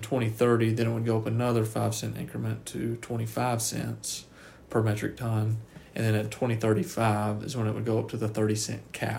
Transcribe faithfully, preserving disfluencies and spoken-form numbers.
twenty thirty, then it would go up another five cent increment to twenty-five cents per metric ton. And then at twenty thirty-five is when it would go up to the thirty cent cap.